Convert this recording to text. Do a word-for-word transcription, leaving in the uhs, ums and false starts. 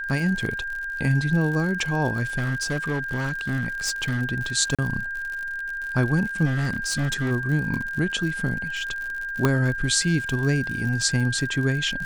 I entered, and in a large hall I found several black eunuchs turned into stone. I went from thence into a room richly furnished, where I perceived a lady in the same situation.